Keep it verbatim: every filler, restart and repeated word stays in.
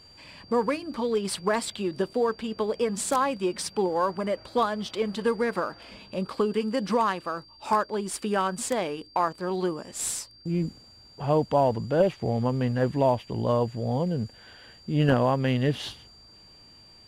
Marine police rescued the four people inside the Explorer when it plunged into the river, including the driver, Hartley's fiancé, Arthur Lewis. You hope all the best for them. I mean, they've lost a loved one, and, you know, I mean, it's